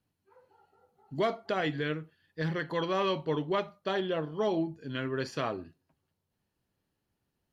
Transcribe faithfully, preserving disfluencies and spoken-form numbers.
Wat Tyler es recordado por Wat Tyler Road en el Brezal.